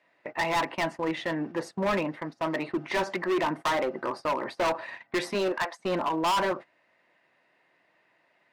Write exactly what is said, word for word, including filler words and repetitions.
I had a cancellation this morning from somebody who just agreed on Friday to go solar. So you're seeing, I'm seeing a lot of